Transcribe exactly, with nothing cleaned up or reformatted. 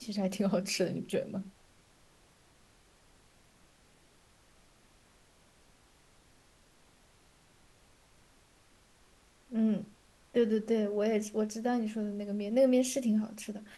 其实还挺好吃的，你不觉得吗？嗯，对对对，我也我知道你说的那个面，那个面是挺好吃的。